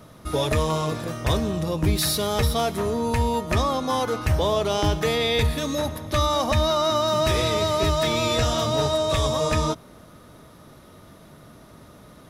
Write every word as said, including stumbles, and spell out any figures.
পৰক অন্ধবিশ্বাস আৰু ভ্ৰমৰ পৰা দেশ মুক্ত